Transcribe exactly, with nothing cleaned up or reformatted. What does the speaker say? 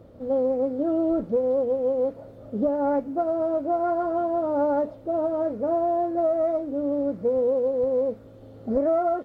Люди, як багачка, жали люди, гроші